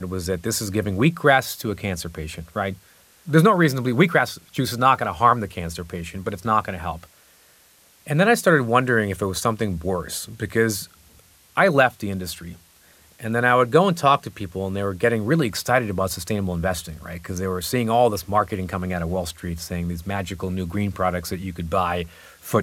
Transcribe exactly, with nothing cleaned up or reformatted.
was that this is giving wheatgrass to a cancer patient, right? There's no reason to believe wheatgrass juice is not going to harm the cancer patient, but it's not going to help. And then I started wondering if it was something worse, because I left the industry. And then I would go and talk to people, and they were getting really excited about sustainable investing, right? Because they were seeing all this marketing coming out of Wall Street saying these magical new green products that you could buy for